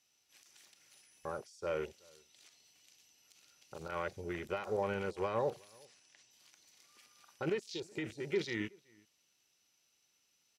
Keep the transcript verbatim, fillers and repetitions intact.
Like so. And now I can weave that one in as well. And this just gives, it gives you